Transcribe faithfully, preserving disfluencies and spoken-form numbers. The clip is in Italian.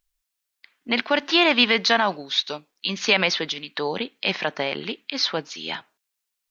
Nel quartiere vive Gian Augusto, insieme ai suoi genitori e fratelli e sua zia.